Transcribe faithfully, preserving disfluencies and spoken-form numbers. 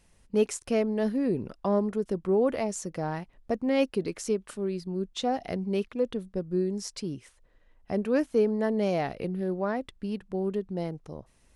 Next came Nahun, armed with a broad assegai, but naked except for his mucha and necklet of baboon's teeth, and with them Nanea in her white bead-bordered mantle.